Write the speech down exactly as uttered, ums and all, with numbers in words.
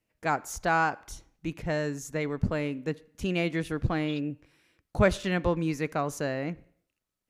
got stopped because they were playing, the teenagers were playing questionable music, I'll say.